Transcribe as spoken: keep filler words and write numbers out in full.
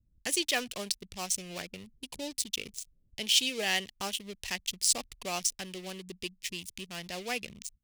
As he jumped onto the passing wagon, he called to Jess, and she ran out of a patch of soft grass under one of the big trees behind our wagons.